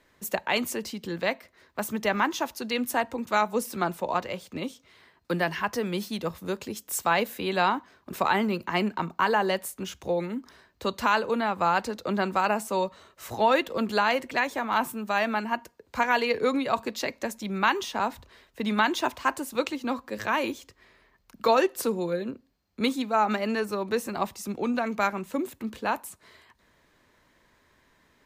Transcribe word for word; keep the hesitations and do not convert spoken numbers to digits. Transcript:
ist der Einzeltitel weg. Was mit der Mannschaft zu dem Zeitpunkt war, wusste man vor Ort echt nicht. Und dann hatte Michi doch wirklich zwei Fehler und vor allen Dingen einen am allerletzten Sprung, total unerwartet. Und dann war das so Freud und Leid gleichermaßen, weil man hat parallel irgendwie auch gecheckt, dass die Mannschaft, für die Mannschaft hat es wirklich noch gereicht, Gold zu holen. Michi war am Ende so ein bisschen auf diesem undankbaren fünften Platz.